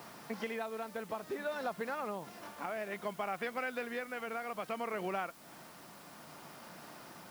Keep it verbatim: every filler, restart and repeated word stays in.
¿Tranquilidad durante el partido en la final o no? A ver, en comparación con el del viernes, verdad que lo pasamos regular.